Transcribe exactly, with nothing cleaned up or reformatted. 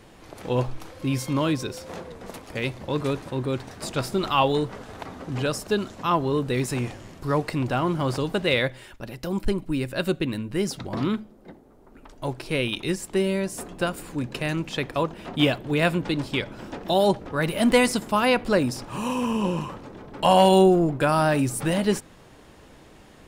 Oh, these noises. Okay, all good, all good. It's just an owl. Just an owl. There's a broken down house over there, but I don't think we have ever been in this one. Okay, is there stuff we can check out? Yeah, we haven't been here. Alrighty, and there's a fireplace. Oh, guys, that is...